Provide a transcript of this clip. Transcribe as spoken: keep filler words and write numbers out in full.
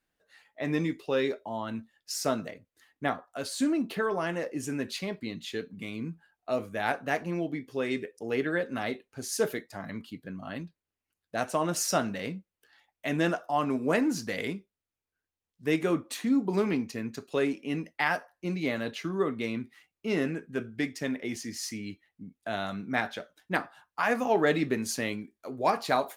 and then you play on Sunday. Now, assuming Carolina is in the championship game of that, that game will be played later at night, Pacific time, keep in mind. That's on a Sunday. And then on Wednesday, they go to Bloomington to play in at Indiana, true road game in the Big Ten A C C um, matchup. Now, I've already been saying, watch out